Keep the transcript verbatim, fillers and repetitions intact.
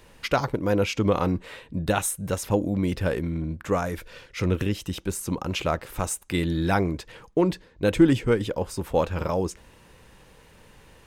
stark mit meiner Stimme an, dass das V U-Meter im Drive schon richtig bis zum Anschlag fast gelangt. Und natürlich höre ich auch sofort heraus,